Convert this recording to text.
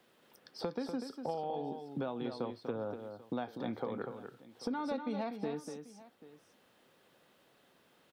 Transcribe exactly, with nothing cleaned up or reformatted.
So this, so this is, is all values, values of the, of the left, left encoder. encoder. So now that we have this,